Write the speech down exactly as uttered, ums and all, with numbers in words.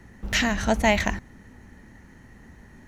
ค่ะเข้าใจค่ะ